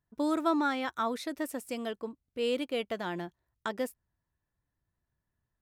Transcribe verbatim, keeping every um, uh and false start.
അപൂർവമായ ഔഷധസസ്യങ്ങൾക്കും പേരുകേട്ടതാണ് അഗസ്ത്യ.